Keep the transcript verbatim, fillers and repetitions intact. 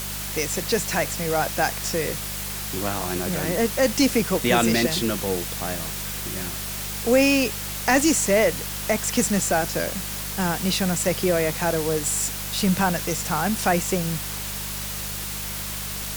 this. It just takes me right back to well, I know, you know a, a difficult the position. The unmentionable playoff. Yeah. We, as you said, ex-Kisuna Sato, uh, Nishonoseki Oyakata was Shimpan at this time, facing